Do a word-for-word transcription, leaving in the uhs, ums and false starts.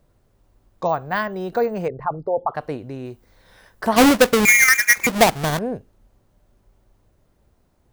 ก่อนหน้านี้ก็ยังเห็นทำตัวปกติดีใครจะไปคิดแบบนั้น